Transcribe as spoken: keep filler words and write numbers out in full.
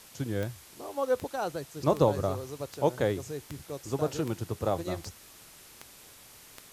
Czy nie? No mogę pokazać coś. No dobra, zobaczymy. Okej, okay. Zobaczymy, czy to prawda.